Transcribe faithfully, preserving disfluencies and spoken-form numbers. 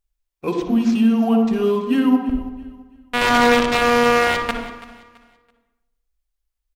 I'll squeeze you until you...